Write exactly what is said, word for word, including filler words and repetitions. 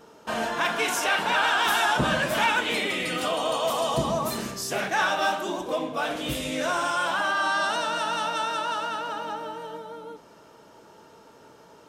Aquí se acaba el camino, se acaba tu compañía.